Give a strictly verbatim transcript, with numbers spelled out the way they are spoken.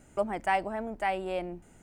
ลมหายใจกูให้มึงใจเย็น